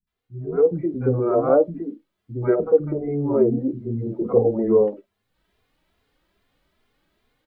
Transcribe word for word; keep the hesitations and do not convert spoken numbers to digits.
nyuma yo kwigarura hasi ngo yafatwe n'inkongi ihinduka umuyonga